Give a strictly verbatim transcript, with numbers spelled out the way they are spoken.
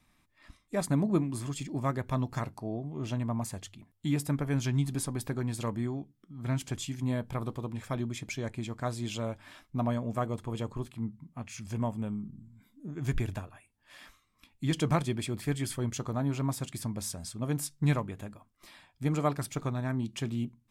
Jasne, mógłbym zwrócić uwagę panu Karku, że nie ma maseczki. I jestem pewien, że nic by sobie z tego nie zrobił. Wręcz przeciwnie, prawdopodobnie chwaliłby się przy jakiejś okazji, że na moją uwagę odpowiedział krótkim, acz wymownym wypierdalaj. I jeszcze bardziej by się utwierdził w swoim przekonaniu, że maseczki są bez sensu. No więc nie robię tego. Wiem, że walka z przekonaniami, czyli